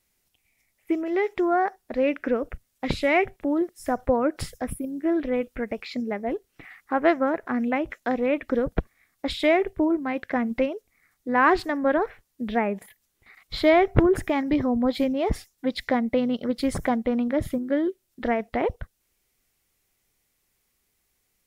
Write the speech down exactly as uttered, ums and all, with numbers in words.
Similar to a RAID group, a shared pool supports a single RAID protection level. However, unlike a RAID group, a shared pool might contain large number of drives. Shared pools can be homogeneous, which containing which is containing a single drive type.